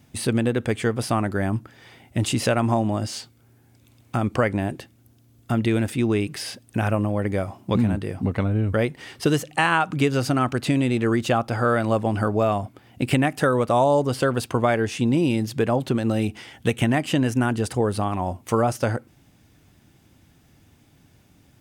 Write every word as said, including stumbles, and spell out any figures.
submitted a picture of a sonogram, and she said, I'm homeless, I'm pregnant, I'm due in a few weeks, and I don't know where to go. What mm, can I do? What can I do? Right? So this app gives us an opportunity to reach out to her and love on her well and connect her with all the service providers she needs. But ultimately, the connection is not just horizontal. For us to